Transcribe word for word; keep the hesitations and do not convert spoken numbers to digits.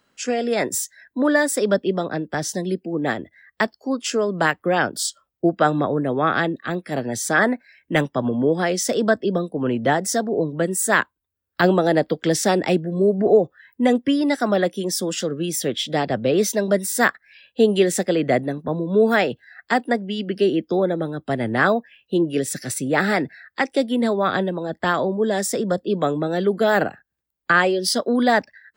trillions mula sa iba't ibang antas ng lipunan at cultural backgrounds upang maunawaan ang karanasan ng pamumuhay sa iba't ibang komunidad sa buong bansa. Ang mga natuklasan ay bumubuo ng pinakamalaking social research database ng bansa hinggil sa kalidad ng pamumuhay at nagbibigay ito ng mga pananaw hinggil sa kasiyahan at kaginhawaan ng mga tao mula sa iba't ibang mga lugar. Ayon sa ulat,